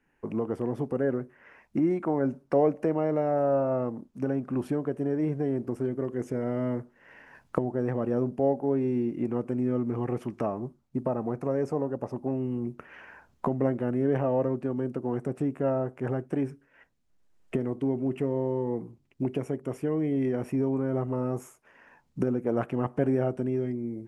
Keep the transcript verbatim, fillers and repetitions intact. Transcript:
lo que son los superhéroes. Y con el, todo el tema de la, de la inclusión que tiene Disney, entonces yo creo que se ha como que desvariado un poco y, y no ha tenido el mejor resultado, ¿no? Y para muestra de eso, lo que pasó con, con Blancanieves ahora últimamente con esta chica, que es la actriz, que no tuvo mucho, mucha aceptación y ha sido una de las más, de la que- las que más pérdidas ha tenido en,